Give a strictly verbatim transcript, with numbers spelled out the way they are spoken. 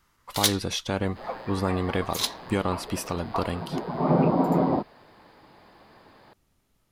chwalił ze szczerym uznaniem rywal, biorąc pistolet do ręki.